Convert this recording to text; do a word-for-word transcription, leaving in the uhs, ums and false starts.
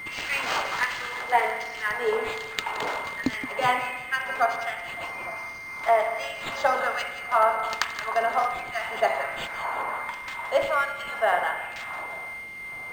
three actual lens in our knees, and then again, hands across chest. Uh, knees shoulder width apart, and we're going to hold for thirty seconds. This one is a burner.